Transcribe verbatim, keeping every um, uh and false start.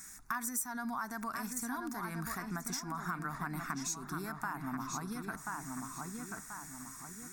عرض سلام و ادب و احترام داریم خدمت شما همراهان همیشگی برنامه‌های